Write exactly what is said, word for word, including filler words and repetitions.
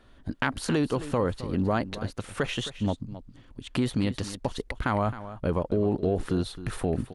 an absolute authority in right as the freshest modern, which gives me a despotic power over all authors before me.